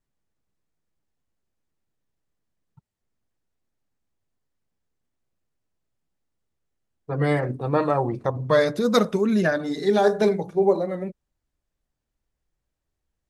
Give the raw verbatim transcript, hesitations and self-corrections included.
تمام تمام أوي. طب تقدر تقول لي يعني إيه العدة المطلوبة اللي أنا ممكن؟